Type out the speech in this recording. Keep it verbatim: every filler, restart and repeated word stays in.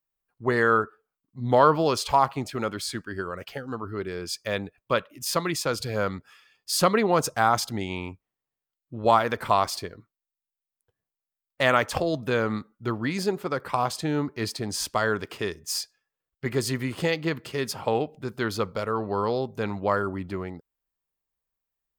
where Marvel is talking to another superhero, and I can't remember who it is. And, but somebody says to him, somebody once asked me why the costume. And I told them the reason for the costume is to inspire the kids. Because if you can't give kids hope that there's a better world, then why are we doing that?